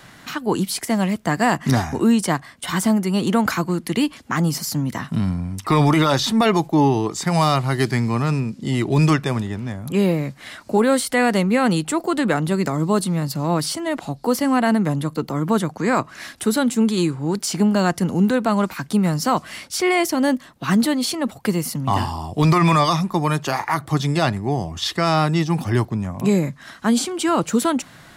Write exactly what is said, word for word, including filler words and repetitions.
하고 입식 생활을 했다가 네. 뭐 의자, 좌상 등의 이런 가구들이 많이 있었습니다. 음, 그럼 우리가 신발 벗고 생활하게 된 거는 이 온돌 때문이겠네요. 예, 고려 시대가 되면 이 쪼꼬들 면적이 넓어지면서 신을 벗고 생활하는 면적도 넓어졌고요. 조선 중기 이후 지금과 같은 온돌방으로 바뀌면서 실내에서는 완전히 신을 벗게 됐습니다. 아, 온돌 문화가 한꺼번에 쫙 퍼진 게 아니고 시간이 좀 걸렸군요. 예, 아니 심지어 조선